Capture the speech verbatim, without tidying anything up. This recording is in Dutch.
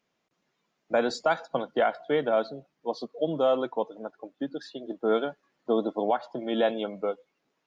Bij de start van het jaar tweeduizend was het onduidelijk wat er met computers ging gebeuren door de verwachte millenniumbug.